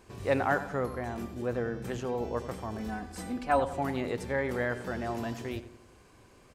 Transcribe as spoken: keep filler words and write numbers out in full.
An art program, whether visual or performing arts. In California, it's very rare for an elementary